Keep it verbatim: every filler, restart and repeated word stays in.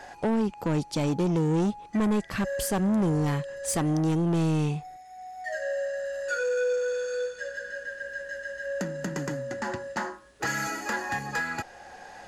โอ้ยก่อยใจได้เลยมาในขับซ้ำเหนือสำเนียงเม